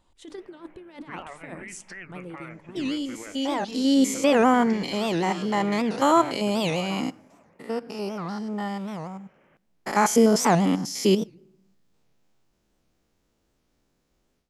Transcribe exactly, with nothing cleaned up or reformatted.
Should it not be read out first, my lady inquired?